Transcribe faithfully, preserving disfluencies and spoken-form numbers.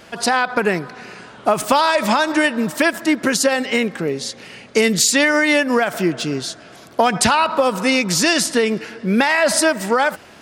What's happening? A five hundred fifty percent increase in Syrian refugees on top of the existing massive refugees.